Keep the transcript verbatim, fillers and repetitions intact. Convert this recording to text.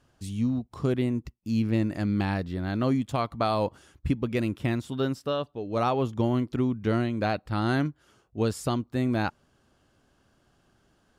you couldn't even imagine. I know you talk about people getting canceled and stuff, but what I was going through during that time was something that